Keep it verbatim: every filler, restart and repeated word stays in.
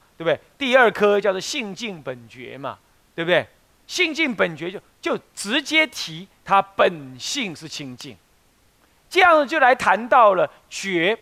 对不对？第二科叫做性尽本觉嘛，对不对？性尽本觉就就直接提它本性是清净，这样就来谈到了觉